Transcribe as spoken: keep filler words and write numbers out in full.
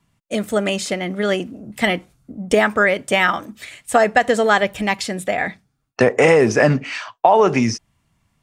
inflammation and really kind of damper it down. So I bet there's a lot of connections there. There is. And all of these